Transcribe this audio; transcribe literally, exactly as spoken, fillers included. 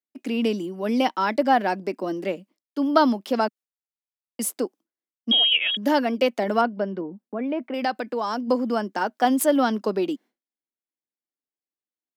ಕ್ರೀಡೆಲಿ ಒಳ್ಳೆ ಆಟಗಾರರಾಗ್ಬೇಕು ಅಂದ್ರೆ ತುಂಬಾ ಮುಖ್ಯವಾಗ್ ಶಿಸ್ತು. ನೀವು ಅರ್ಧ ಗಂಟೆ ತಡವಾಗ್ ಬಂದು ಒಳ್ಳೆ ಕ್ರೀಡಾಪಟು ಆಗ್ಬಹುದು ಅಂತ ಕನ್ಸಲ್ಲೂ ಅನ್ಕೋಬೇಡಿ.